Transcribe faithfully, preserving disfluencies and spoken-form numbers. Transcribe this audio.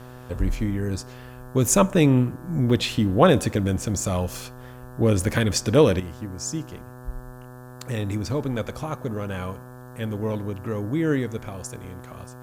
every few years was something which he wanted to convince himself was the kind of stability he was seeking. And he was hoping that the clock would run out and the world would grow weary of the Palestinian cause.